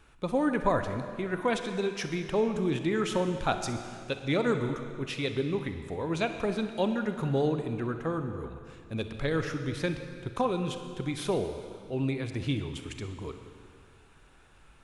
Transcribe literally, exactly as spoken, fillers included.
Before departing, he requested that it should be told to his dear son Patsy that the other boot, which he had been looking for, was at present under the commode in the return room, and that the pair should be sent to Cullen's to be sold, only as the heels were still good.